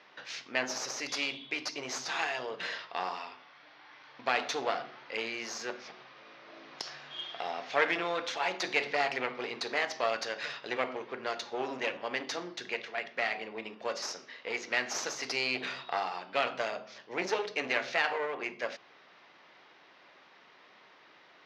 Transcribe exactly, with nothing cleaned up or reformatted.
Manchester City beat in style uh, by two one. Is uh, Firmino tried to get back Liverpool into match, but uh, Liverpool could not hold their momentum to get right back in winning position. As Manchester City uh, got the result in their favor with the